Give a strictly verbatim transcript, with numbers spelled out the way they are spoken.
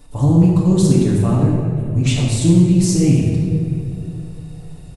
Follow me closely, dear Father, and we shall soon be saved.